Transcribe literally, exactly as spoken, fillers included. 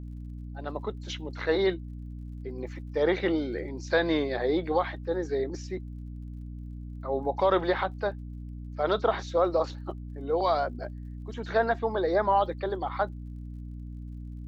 أنا ما كنتش متخيّل إن في التاريخ الإنساني هييجي واحد تاني زي ميسي أو مقارب ليه حتى، فنطرح السؤال ده أصلًا اللي هو ما كنتش متخيّل إن أنا في يوم من الأيام هاقعد أتكلّم مع حد